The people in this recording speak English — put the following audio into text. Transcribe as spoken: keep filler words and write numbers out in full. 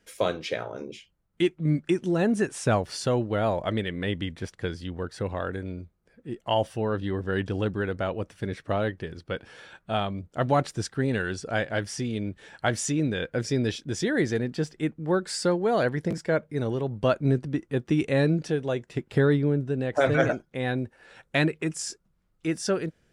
fun challenge. It it lends itself so well. I mean, it may be just because you work so hard and all four of you are very deliberate about what the finished product is. But um, I've watched the screeners. I, I've seen I've seen the I've seen the the series, and it just it works so well. Everything's got, you know, a little button at the at the end to like to carry you into the next thing, and, and and it's it's so. It,